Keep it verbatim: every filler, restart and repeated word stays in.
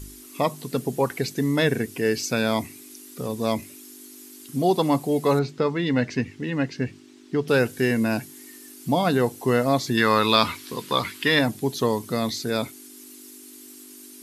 Hattutemppu-podcastin merkeissä ja tuota, muutama kuukausi sitten viimeksi, viimeksi juteltiin maajoukkueen asioilla tuota, G M Putsoon kanssa ja